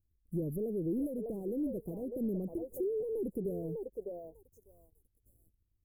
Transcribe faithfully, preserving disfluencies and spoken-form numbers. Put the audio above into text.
எவ்வளவு வெயில் அடித்தாலும் இந்த கடல் தண்ணி மட்டும் சில்லுன்னு இருக்குது.